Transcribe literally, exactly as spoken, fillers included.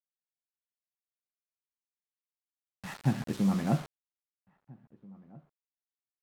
¿Es una amenaza?